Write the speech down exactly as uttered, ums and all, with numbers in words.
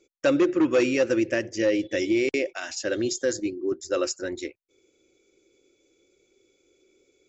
També proveïa d'habitatge i taller a ceramistes vinguts de l'estranger.